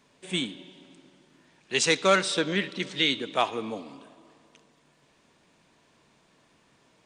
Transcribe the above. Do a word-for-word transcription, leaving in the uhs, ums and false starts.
Les écoles se multiplient de par le monde.